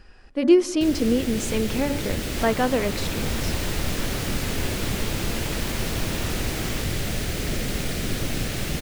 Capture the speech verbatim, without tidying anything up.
They do seem to meet in the same character, like other extremes.